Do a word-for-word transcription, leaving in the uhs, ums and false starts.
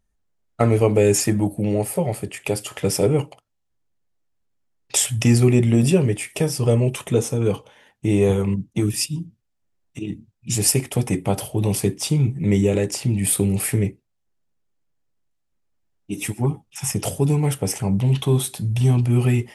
Ah, mais vraiment, bah, c'est beaucoup moins fort, en fait, tu casses toute la saveur. Je suis désolé de le dire, mais tu casses vraiment toute la saveur. Et, euh, et aussi, et je sais que toi, t'es pas trop dans cette team, mais il y a la team du saumon fumé. Et tu vois, ça c'est trop dommage parce qu'un bon toast bien beurré